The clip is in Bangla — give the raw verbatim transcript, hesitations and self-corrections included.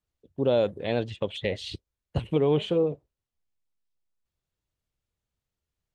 পুরা এনার্জি সব শেষ। তারপর অবশ্য